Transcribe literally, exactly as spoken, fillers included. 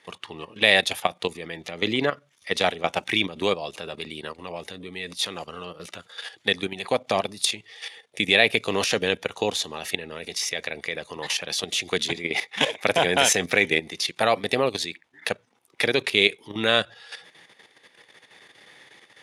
opportuno. Lei ha già fatto ovviamente Avelina, è già arrivata prima due volte ad Avelina, una volta nel duemiladiciannove, una volta nel duemilaquattordici. Ti direi che conosce bene il percorso, ma alla fine non è che ci sia granché da conoscere, sono cinque giri praticamente sempre identici. Però mettiamolo così, cap- credo che una